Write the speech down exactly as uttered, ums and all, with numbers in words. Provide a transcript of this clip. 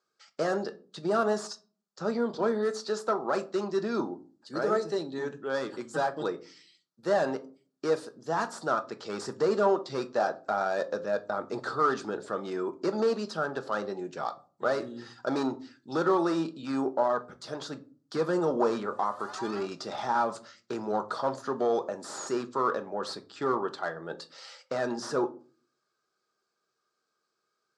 And to be honest, tell your employer it's just the right thing to do. Do right? the right thing, dude. Right, exactly. Then, if that's not the case, if they don't take that uh, that um, encouragement from you, it may be time to find a new job, right? Mm-hmm. I mean, literally, you are potentially giving away your opportunity to have a more comfortable and safer and more secure retirement. And so